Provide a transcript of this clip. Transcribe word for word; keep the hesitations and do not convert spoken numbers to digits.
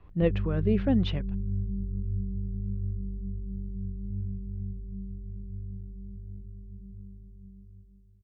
Noteworthy friendship.